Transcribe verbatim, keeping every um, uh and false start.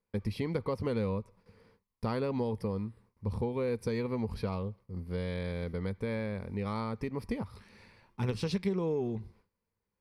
תשעים דקות מלאות, טיילר מורטון, בחור צעיר ומוכשר, ובאמת נראה עתיד מבטיח. אני חושב שכאילו,